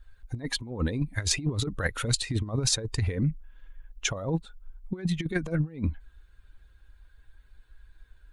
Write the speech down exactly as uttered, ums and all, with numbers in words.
The next morning, as he was at breakfast, his mother said to him, "Child, where did you get that ring?"